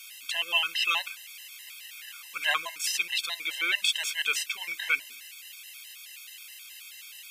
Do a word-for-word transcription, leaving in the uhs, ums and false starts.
Terroranschlag. Und wir haben uns ziemlich daran gewöhnt, dass wir das tun können.